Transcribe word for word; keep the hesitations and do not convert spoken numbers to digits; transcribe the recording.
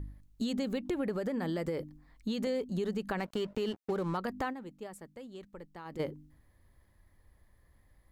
இது விட்டுவிடுவது நல்லது. இது இறுதி கணக்கீட்டில் ஒரு மகத்தான வித்தியாசத்தை ஏற்படுத்தாது.